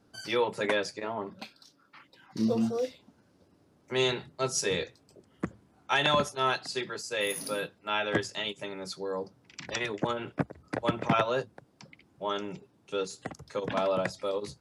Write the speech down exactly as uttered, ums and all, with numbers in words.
You'll take us going. Hopefully. I mean, let's see. I know it's not super safe, but neither is anything in this world. Maybe one, one pilot, one just co-pilot, I suppose.